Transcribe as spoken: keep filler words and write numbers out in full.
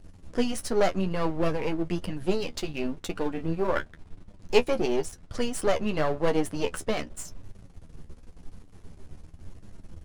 please to let me know whether it would be convenient to you to go to New York. If it is, please let me know what is the expense.